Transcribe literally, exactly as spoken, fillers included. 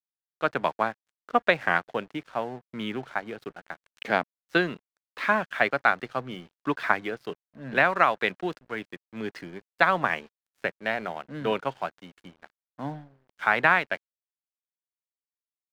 ก็จะบอกว่าก็ไปหาคนที่เขามีลูกค้าเยอะสุดแล้วกันครับซึ่งถ้าใครก็ตามที่เขามีลูกค้าเยอะสุดแล้วเราเป็นผู้บริษัทมือถือเจ้าใหม่เสร็จแน่นอนโดนเขาขอ จี พี นะขายได้แต่